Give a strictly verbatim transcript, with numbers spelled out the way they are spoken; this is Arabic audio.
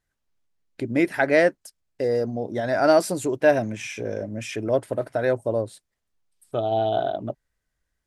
كميه حاجات. آه، م- يعني انا اصلا سوقتها، مش آه، مش اللي هو اتفرجت عليها وخلاص. ف